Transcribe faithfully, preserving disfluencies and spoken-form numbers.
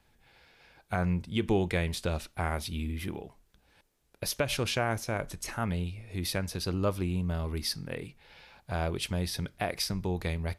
And your board game stuff as usual. A special shout out to Tammy, who sent us a lovely email recently, uh, which made some excellent board game